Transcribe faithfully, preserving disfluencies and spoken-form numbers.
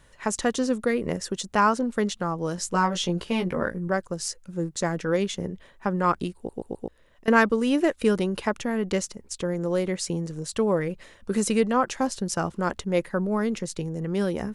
has touches of greatness which a thousand French novelists, lavishing candor and reckless of exaggeration, have not equaled. And I believe that Fielding kept her at a distance during the later scenes of the story, because he could not trust himself not to make her more interesting than Amelia.